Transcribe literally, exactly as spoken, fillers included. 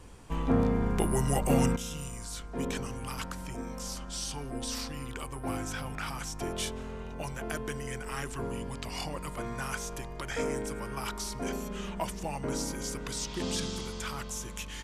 But when we're on keys, we can unlock things. Souls freed, otherwise held hostage. On the ebony and ivory with the heart of a Gnostic, but hands of a locksmith. A pharmacist, a prescription for the toxic.